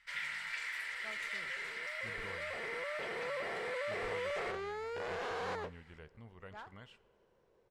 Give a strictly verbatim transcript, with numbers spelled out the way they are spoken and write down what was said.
И брони. И брони, что ли, больше внимания уделять. Ну, раньше, да? знаешь...